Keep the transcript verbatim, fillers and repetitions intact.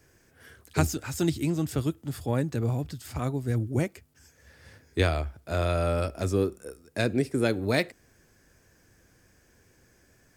Hast du, hast du nicht irgendeinen so einen verrückten Freund, der behauptet, Fargo wäre wack? Ja, äh, also er hat nicht gesagt wack.